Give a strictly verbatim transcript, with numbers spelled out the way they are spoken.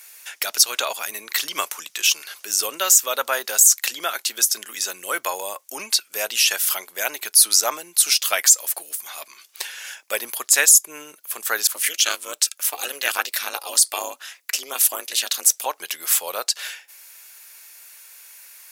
gab es heute auch einen klimapolitischen. Besonders war dabei, dass Klimaaktivistin Luisa Neubauer und Verdi-Chef Frank Wernicke zusammen zu Streiks aufgerufen haben. Bei den Protesten von Fridays for Future wird vor allem der radikale Ausbau klimafreundlicher Transportmittel gefordert.